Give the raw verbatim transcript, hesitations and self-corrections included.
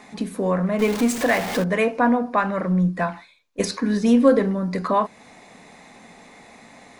multiforme del distretto Drepano-Panormita, esclusivo del Monte Coffee